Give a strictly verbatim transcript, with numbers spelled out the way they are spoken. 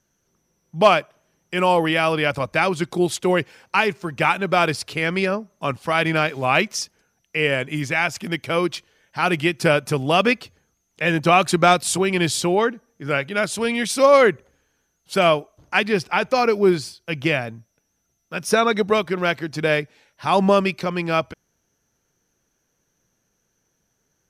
But in all reality, I thought that was a cool story. I had forgotten about his cameo on Friday Night Lights, and he's asking the coach how to get to, to Lubbock, and it talks about swinging his sword. He's like, you're not swinging your sword. So I just – I thought it was, again, that sound like a broken record today. Hal Mumme coming up.